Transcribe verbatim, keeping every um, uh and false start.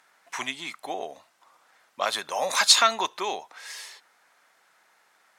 분위기 있고, 맞아요. 너무 화창한 것도